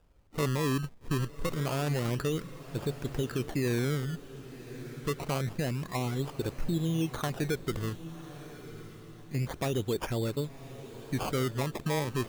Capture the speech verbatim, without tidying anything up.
Her maid, who had put an arm around her as if to take her to her room, fixed on him eyes that appealingly contradicted her. In spite of which, however, he showed once more his